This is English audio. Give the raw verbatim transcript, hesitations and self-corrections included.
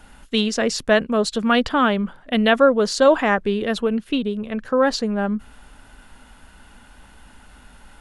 These I spent most of my time, and never was so happy as when feeding and caressing them.